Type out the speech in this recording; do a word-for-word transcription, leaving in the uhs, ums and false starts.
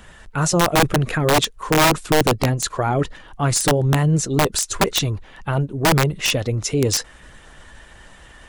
As our open carriage crawled through the dense crowd, I saw men's lips twitching and women shedding tears.